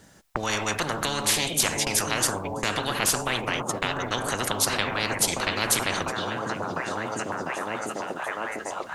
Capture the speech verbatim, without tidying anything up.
我也我也不能够去讲清楚他是什么名字啊，不过他是卖奶茶的，然后可是同时还有卖那鸡排，那鸡排很多。